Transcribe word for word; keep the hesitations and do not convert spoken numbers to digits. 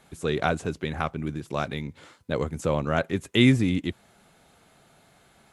obviously, as has been happened with this Lightning Network and so on, right? It's easy if